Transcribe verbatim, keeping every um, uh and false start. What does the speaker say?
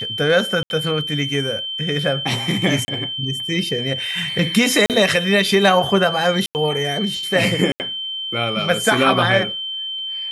طب يا اسطى انت سويت لي كده العب في الكيس بلاي ستيشن يعني. الكيس ايه اللي هيخليني اشيلها واخدها معايا مشوار يعني؟ مش فاهم. لا لا بس مسحها لعبة معايا. حلوة.